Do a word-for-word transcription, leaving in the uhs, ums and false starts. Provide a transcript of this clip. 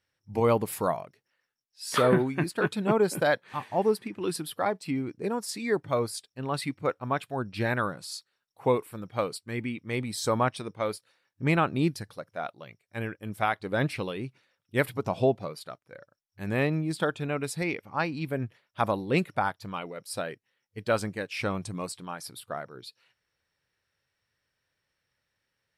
Boil the frog. So you start to notice that uh, all those people who subscribe to you, they don't see your post unless you put a much more generous quote from the post. Maybe, maybe so much of the post, you may not need to click that link. And in, in fact, eventually you have to put the whole post up there. And then you start to notice, hey, if I even have a link back to my website, it doesn't get shown to most of my subscribers.